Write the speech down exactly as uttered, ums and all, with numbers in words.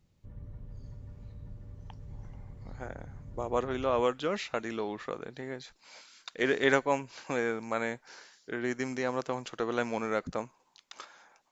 হ্যাঁ, বাবার হইলো আবার জ্বর, সারিল ঔষধে, ঠিক আছে। এর- এরকম এ, মানে রিদিম দিয়ে আমরা তখন ছোটবেলায় মনে রাখতাম।